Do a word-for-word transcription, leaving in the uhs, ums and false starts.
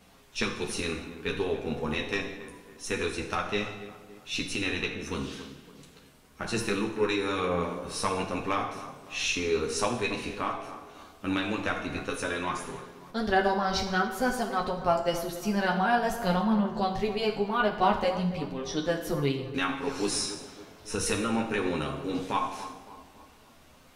cel puțin pe două componente, seriozitate și ținere de cuvânt. Aceste lucruri uh, s-au întâmplat și s-au verificat în mai multe activități ale noastre. Între roman și neamț s-a semnat un pact de susținere, mai ales că romanul contribuie cu mare parte din P I B-ul județului. Ne-am propus să semnăm împreună un pact